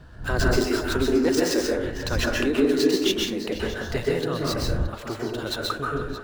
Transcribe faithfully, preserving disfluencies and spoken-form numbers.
As it is absolutely necessary that I should give you this teaching again, a definite answer after what has occurred.